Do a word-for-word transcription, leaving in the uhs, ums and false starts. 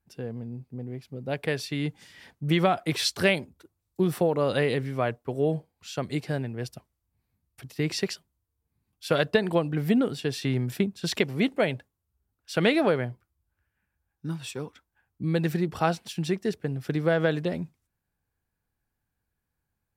til min, min virksomhed. Der kan jeg sige, vi var ekstremt udfordret af, at vi var et bureau, som ikke havde en investor. Fordi det er ikke sexet. Så af den grund blev vi nødt til at sige, fint, så skaber vi et brand, som ikke er WebAmp. Nå, hvor sjovt. Men det er fordi pressen synes ikke, det er spændende, fordi hvad er validering?